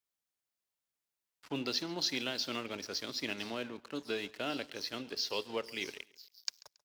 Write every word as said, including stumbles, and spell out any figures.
Fundación Mozilla es una organización sin ánimo de lucro dedicada a la creación de software libre.